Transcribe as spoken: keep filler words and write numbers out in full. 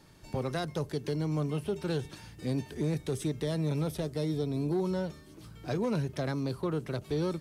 Por datos que tenemos nosotros, en, en estos siete años no se ha caído ninguna. Algunas estarán mejor, otras peor.